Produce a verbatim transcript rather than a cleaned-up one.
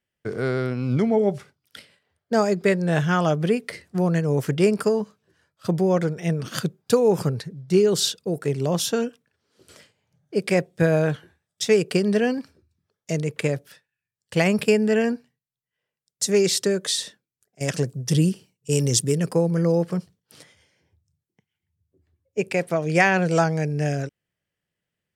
Uh, noem maar op. Nou, ik ben uh, Hala Briek, woon in Overdinkel. Geboren en getogen, deels ook in Losser. Ik heb uh, twee kinderen. En ik heb kleinkinderen. Twee stuks. Eigenlijk drie. Eén is binnenkomen lopen. Ik heb al jarenlang een uh,